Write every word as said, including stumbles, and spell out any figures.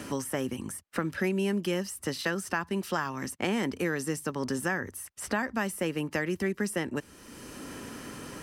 Full savings, from premium gifts to show-stopping flowers and irresistible desserts. Start by saving thirty-three percent with